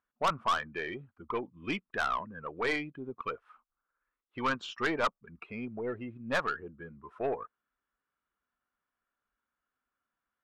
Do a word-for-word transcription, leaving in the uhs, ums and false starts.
One fine day the goat leaped down and away to the cliff. He went straight up and came where he never had been before.